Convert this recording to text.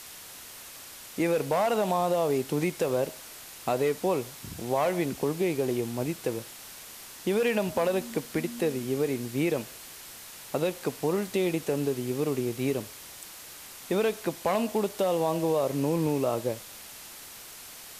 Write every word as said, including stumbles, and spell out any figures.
இவர் பாரத மாதாவை துதித்தவர், அதேபோல் வாழ்வின் கொள்கைகளையும் மதித்தவர். இவரிடம் பலருக்கு பிடித்தது இவரின் வீரம், அதற்கு பொருள் தேடி தந்தது இவருடைய தீரம். இவருக்கு பணம் கொடுத்தால் வாங்குவார் நூல் நூலாக,